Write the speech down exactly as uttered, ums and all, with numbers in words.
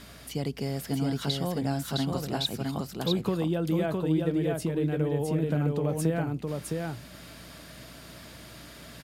ziarik ez genuen jaso, beraz horrengoz lasai. Ohiko deialdia covid hemeretziaren aro honetan antolatzea.